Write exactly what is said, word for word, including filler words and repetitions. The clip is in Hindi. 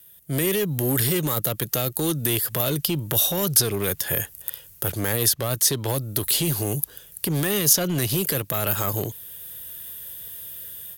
मेरे बूढ़े माता पिता को देखभाल की बहुत ज़रूरत है, पर मैं इस बात से बहुत दुखी हूँ कि मैं ऐसा नहीं कर पा रहा हूँ।